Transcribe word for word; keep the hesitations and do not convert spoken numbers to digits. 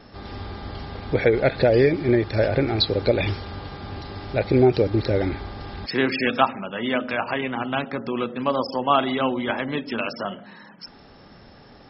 waxay arkayeen inay tahay arrin aan suuragal ahayn laakiin maanta waa dul taagan Shariif Sheekh Axmed ayaa qeexay in hanaanka dawladnimada Soomaaliya uu yahay mid jilicsan